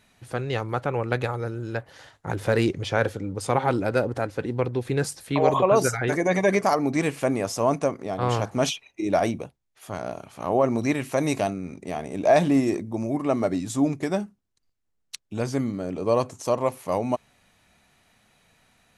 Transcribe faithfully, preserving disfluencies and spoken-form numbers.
الفني عامة، ولا اجي على ال... على الفريق؟ مش عارف ال- بصراحة الاداء بتاع الفريق برضو، في ناس في هو برضو كذا خلاص انت لعيب. كده كده جيت على المدير الفني، اصل هو انت يعني مش اه. هتمشي لعيبه. ف... فهو المدير الفني كان يعني الاهلي الجمهور لما بيزوم كده لازم الاداره تتصرف، فهم